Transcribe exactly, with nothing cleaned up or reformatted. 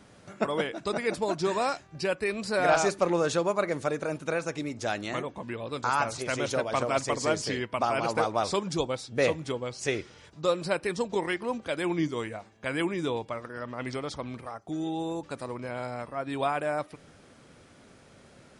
Però bé, tot i que ets molt jove, ja tens... Uh... Gràcies per lo de jove, perquè em faré trenta-tres d'aquí mig any, eh? Bueno, com jo, doncs ah, està, sí, estem, sí, estem, jove, per tant, sí, per tant, sí, sí. Per val, tant val, estem, val, val. Som joves, bé, som joves. Sí. Doncs uh, tens un currículum que déu-n'hi-do ja, que déu-n'hi-do, per emissores com RAC u, Catalunya Ràdio, Ara...